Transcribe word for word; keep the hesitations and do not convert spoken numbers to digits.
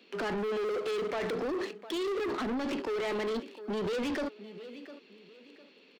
కర్నూలులో ఏర్పాటుకు కేంద్రం అనుమతి కోరామని నివేదిక